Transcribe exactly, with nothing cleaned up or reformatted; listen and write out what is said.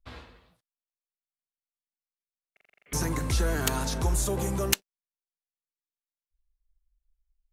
생각해 아직 꿈속인 걸